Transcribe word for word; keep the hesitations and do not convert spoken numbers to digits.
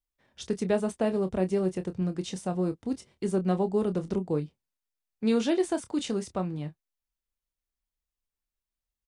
Что тебя заставило проделать этот многочасовой путь из одного города в другой? Неужели соскучилась по мне?